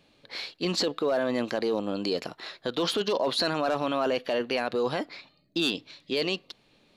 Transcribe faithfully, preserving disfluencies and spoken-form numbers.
इन सब के बारे में जानकारी उन्होंने दिया था। तो दोस्तों जो ऑप्शन हमारा होने वाला है करेक्ट यहाँ पे वो है ए, यानी